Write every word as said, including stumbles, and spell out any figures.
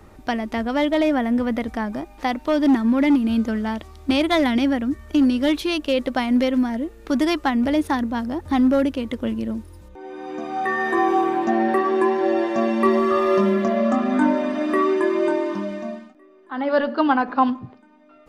பல தகவல்களை வழங்குவதற்காக தற்போது நம்முடன் இணைந்துள்ளார். நேர்கள் அனைவரும் இந்நிகழ்ச்சியை கேட்டு பயன்பெறுமாறு புதுகை பண்பலை சார்பாக அன்போடு கேட்டுக்கொள்கிறோம். அனைவருக்கும் வணக்கம்.